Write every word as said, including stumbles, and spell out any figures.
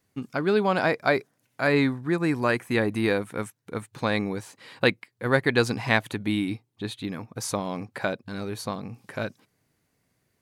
I really want to. I, I I really like the idea of, of of playing with, like, a record doesn't have to be just, you know, a song cut, another song cut.